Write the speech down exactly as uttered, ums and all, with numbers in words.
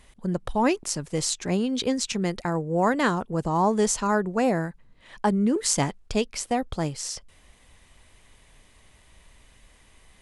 When the points of this strange instrument are worn out with all this hard wear, a new set takes their place.